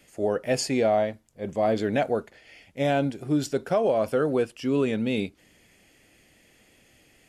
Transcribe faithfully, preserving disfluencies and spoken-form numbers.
for S E I Advisor Network, and who's the co-author with Julie and me